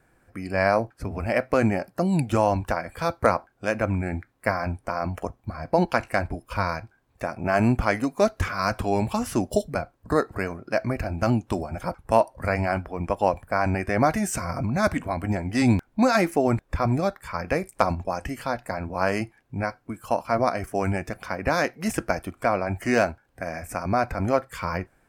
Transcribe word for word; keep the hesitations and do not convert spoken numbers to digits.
ปีแล้วส่งผลให้ Apple เนี่ยต้องยอมจ่ายค่าปรับและดำเนินการตามกฎหมายป้องกันการผูกขาดจากนั้นพายุก็ถาโถมเข้าสู่คุกแบบรวดเร็วและไม่ทันตั้งตัวนะครับเพราะรายงานผลประกอบการในไตรมาสที่สามน่าผิดหวังเป็นอย่างยิ่งเมื่อ iPhone ทำยอดขายได้ต่ำกว่าที่คาดการไว้นักวิเคราะห์คาดว่า iPhone เนี่ยจะขายได้ ยี่สิบแปดจุดเก้า ล้านเครื่องแต่สามารถทำยอดขาย